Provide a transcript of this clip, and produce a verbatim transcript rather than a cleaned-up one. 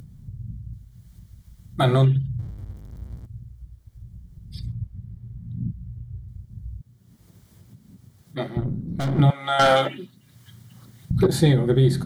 Ma non... Mhm. Ma non... eh, sì, lo capisco.